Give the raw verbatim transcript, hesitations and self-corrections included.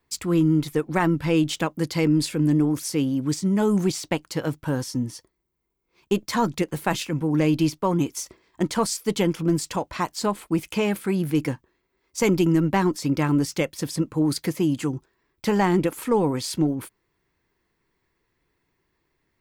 The wind that rampaged up the Thames from the North Sea was no respecter of persons. It tugged at the fashionable ladies' bonnets and tossed the gentlemen's top hats off with carefree vigour, sending them bouncing down the steps of St Paul's Cathedral to land at Flora's small